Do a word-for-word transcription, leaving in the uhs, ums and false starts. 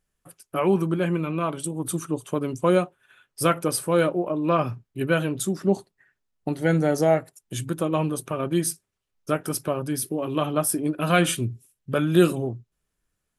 A'udhu billahi minan nar, ich suche Zuflucht vor dem Feuer. Sagt das Feuer, oh Allah, gewähre ihm Zuflucht. Und wenn er sagt, ich bitte Allah um das Paradies, sagt das Paradies, oh Allah, lasse ihn erreichen. Ballirhu.